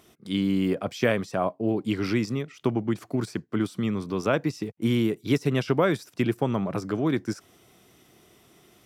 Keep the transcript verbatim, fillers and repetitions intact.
и общаемся о их жизни, чтобы быть в курсе плюс-минус до записи. И, если я не ошибаюсь, в телефонном разговоре ты